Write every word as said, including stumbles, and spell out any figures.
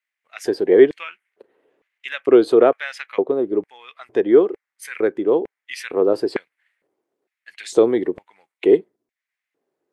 asesoría virtual, y la profesora apenas acabó con el grupo anterior, se retiró y cerró la sesión. Entonces todo mi grupo como, ¿qué?